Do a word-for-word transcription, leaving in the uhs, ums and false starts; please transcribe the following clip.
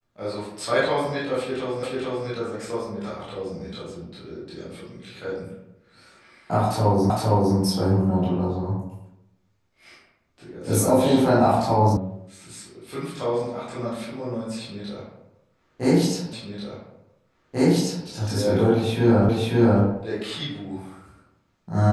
Also zweitausend Meter, viertausend, viertausend Meter, sechstausend Meter, achttausend Meter sind äh, die Antwortmöglichkeiten. achttausend, achttausendzweihundert oder so. Digga, Das ist auf jeden falsch. Fall achttausend. Das ist fünftausendachthundertfünfundneunzig Meter. Echt? Meter. Echt? Ich dachte, das wäre Ja. deutlich höher, deutlich höher. Der Kibu. Ah.